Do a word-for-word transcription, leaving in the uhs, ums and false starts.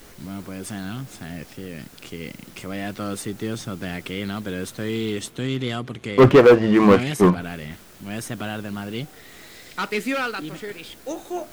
Bueno, puede ser, ¿no? O sea, decir que, que vaya a todos sitios o de aquí, ¿no? Pero estoy estoy liado porque okay, me voy a separar, ¿eh? Me voy a separar de Madrid. Atención al dato, señores. ¡Ojo!